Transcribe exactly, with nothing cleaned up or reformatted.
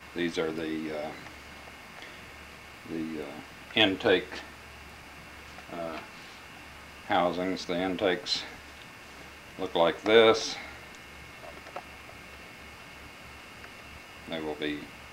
These are the uh, the uh, intake uh, housings. The intakes look like this. They will be